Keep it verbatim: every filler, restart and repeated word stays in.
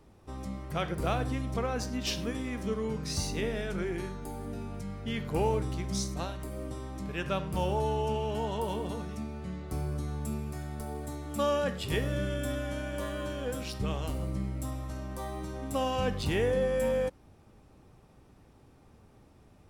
Когда день праздничный вдруг серый и горьким станет предо мной, надежда, надежда.